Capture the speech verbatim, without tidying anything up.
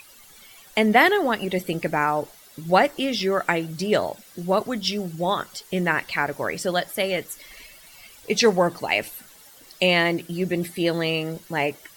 And then I want you to think about, what is your ideal? What would you want in that category? So let's say it's it's your work life and you've been feeling like